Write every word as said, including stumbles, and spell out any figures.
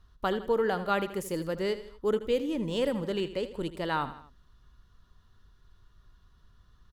பல்பொருள் அங்காடிக்கு செல்வது ஒரு பெரிய நேர முதலீட்டைக் குறிக்கலாம்.